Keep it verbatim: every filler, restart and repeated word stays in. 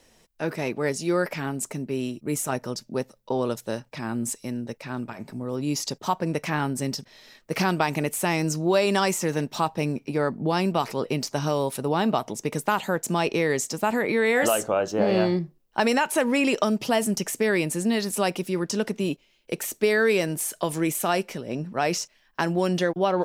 Okay, whereas your cans can be recycled with all of the cans in the can bank, and we're all used to popping the cans into the can bank, and it sounds way nicer than popping your wine bottle into the hole for the wine bottles, because that hurts my ears. Does that hurt your ears? Likewise, yeah, mm. yeah. I mean, that's a really unpleasant experience, isn't it? It's like if you were to look at the experience of recycling, right, and wonder what are